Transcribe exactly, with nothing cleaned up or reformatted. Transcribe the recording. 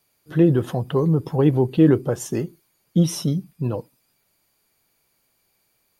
Peuplée de fantômes pour évoquer le passé, ici non.